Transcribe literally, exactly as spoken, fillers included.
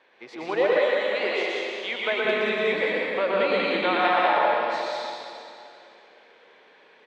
So whatever you wish, you may do good, but me do not have